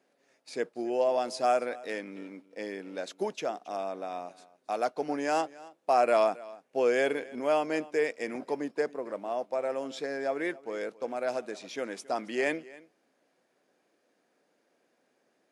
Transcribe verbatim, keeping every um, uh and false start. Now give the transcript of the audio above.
Se pudo avanzar en, en la escucha a la, a la comunidad para poder nuevamente en un comité programado para el once de abril poder tomar esas decisiones. También